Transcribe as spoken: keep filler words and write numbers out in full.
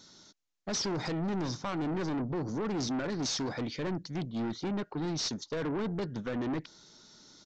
Asewḥel-nni n iḍfaren-nniḍen n ugbur yezmer ad isewḥel kra n tvidyutin akked ad isebter web ad d-banen akka.